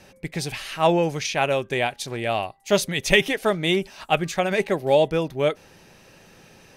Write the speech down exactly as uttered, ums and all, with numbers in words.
because of how overshadowed they actually are. Trust me, take it from me, I've been trying to make a Raw build work